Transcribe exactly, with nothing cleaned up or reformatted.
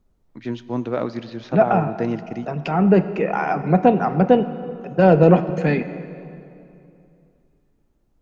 جيمس بوند بقى و007 لا، ودانيال كريج. ده انت عندك عامة عامة، ده ده لوحده كفاية.